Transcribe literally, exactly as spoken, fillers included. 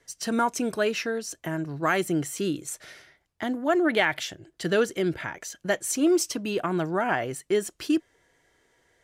to melting glaciers and rising seas. And one reaction to those impacts that seems to be on the rise is people